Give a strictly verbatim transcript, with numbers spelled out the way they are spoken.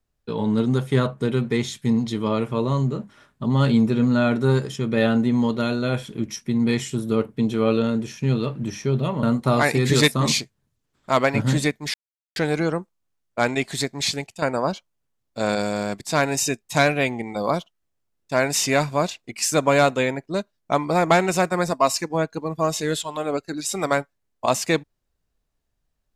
Onların da fiyatları beş bin civarı falandı. Ama indirimlerde şu beğendiğim modeller üç bin beş yüz dört bin civarlarına düşünüyordu, düşüyordu ama sen Ben tavsiye ediyorsan. iki yüz yetmiş. Ha ben iki yüz yetmiş öneriyorum. Bende iki yüz yetmişin iki tane var. Ee, bir tanesi ten renginde var. Bir tane siyah var. İkisi de bayağı dayanıklı. Ben, ben de zaten mesela basketbol ayakkabını falan seviyorsan onlara bakabilirsin de ben basketbol